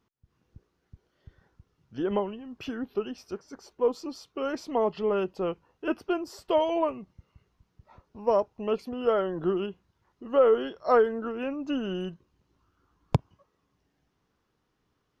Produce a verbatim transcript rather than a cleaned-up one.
The ammonium Pu thirty-six explosive space modulator. It's been stolen. That makes me angry. Very angry indeed.